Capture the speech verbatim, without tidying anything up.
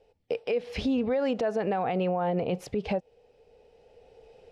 if he really doesn't know anyone, it's because